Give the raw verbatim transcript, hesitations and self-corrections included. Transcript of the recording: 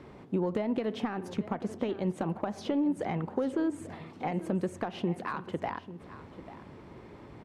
You will then get a chance to participate in some questions and quizzes and some discussions after that.